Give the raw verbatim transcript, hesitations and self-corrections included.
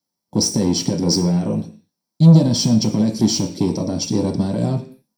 Oszd te is kedvező áron. Ingyenesen csak a legfrissebb két adást éred már el,